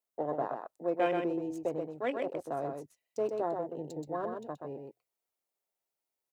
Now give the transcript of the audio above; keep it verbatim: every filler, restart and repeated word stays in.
all about. We're going to be spending three episodes deep diving into one topic